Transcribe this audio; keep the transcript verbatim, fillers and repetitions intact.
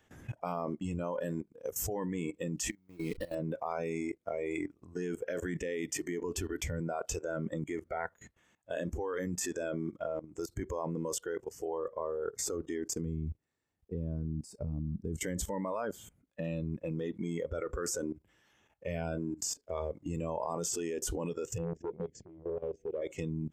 um, you know, and for me and to me. And I, I live every day to be able to return that to them and give back uh, and pour into them. Um, those people I'm the most grateful for are so dear to me, and um, they've transformed my life and, and made me a better person. And, um, you know, honestly, it's one of the things that makes me realize that I can